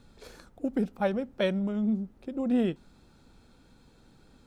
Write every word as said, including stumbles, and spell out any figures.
กูปิดไฟไม่เป็นมึงคิดดูดิ